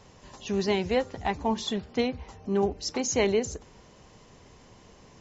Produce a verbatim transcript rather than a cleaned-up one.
Je vous invite à consulter nos spécialistes